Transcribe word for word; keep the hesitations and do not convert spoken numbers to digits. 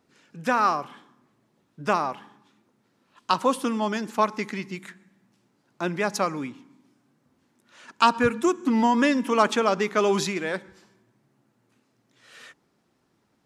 Dar, dar, a fost un moment foarte critic în viața lui. A pierdut momentul acela de călăuzire